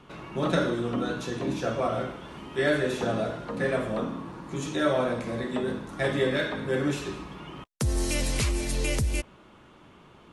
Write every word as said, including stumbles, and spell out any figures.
Motel huzurunda çekiliş yaparak beyaz eşyalar, telefon, küçük ev aletleri gibi hediyeler vermiştik.